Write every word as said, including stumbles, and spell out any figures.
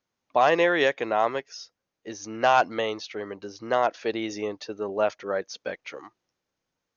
binary economics is not mainstream and does not fit easy into the left-right spectrum.